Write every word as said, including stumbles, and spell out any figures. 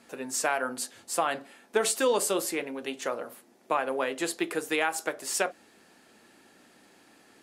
that in Saturn's sign. They're still associating with each other, by the way, just because the aspect is separate.